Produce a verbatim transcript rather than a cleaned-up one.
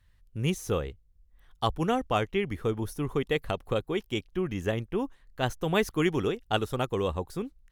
নিশ্চয়! আপোনাৰ পাৰ্টিৰ বিষয়বস্তুৰ সৈতে খাপ খোৱাকৈ কে'কটোৰ ডিজাইনটো কাষ্ট'মাইজ কৰিবলৈ আলোচনা কৰোঁ আহকচোন।